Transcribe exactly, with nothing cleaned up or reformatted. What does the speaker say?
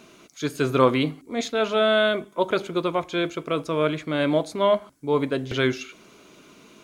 wszyscy zdrowi. Myślę, że okres przygotowawczy przepracowaliśmy mocno. Było widać, że już